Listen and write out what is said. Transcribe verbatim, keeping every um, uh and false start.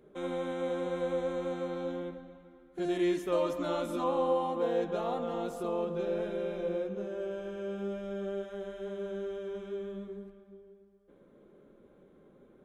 Hristos nas zove da nas odene.